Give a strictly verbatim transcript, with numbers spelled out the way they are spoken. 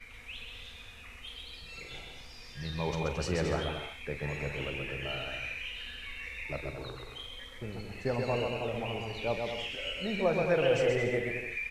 Niin mä uskon, että siellä teknologia tulee tekemään läpipurua. Hmm. Siellä on paljon, paljon mahdollista. Minkälaisia terveisiä